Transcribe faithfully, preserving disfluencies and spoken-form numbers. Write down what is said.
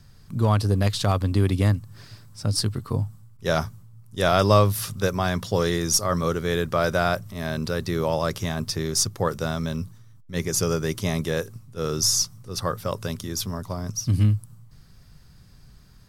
go on to the next job and do it again. So that's super cool. Yeah. Yeah. I love that my employees are motivated by that, and I do all I can to support them and make it so that they can get those, those heartfelt thank yous from our clients. Mm-hmm.